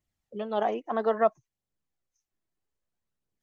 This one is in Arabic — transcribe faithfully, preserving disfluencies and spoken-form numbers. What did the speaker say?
قولي لنا رأيك. انا جربت.